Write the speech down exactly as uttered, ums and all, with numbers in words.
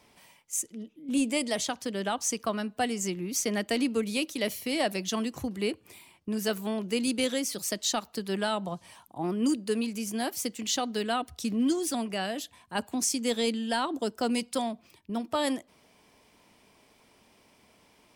L'idée de la charte de l'arbre, c'est quand même pas les élus. C'est Nathalie Beaulier qui l'a fait avec Jean-Luc Roublet. Nous avons délibéré sur cette charte de l'arbre en août deux mille dix-neuf. C'est une charte de l'arbre qui nous engage à considérer l'arbre comme étant non pas un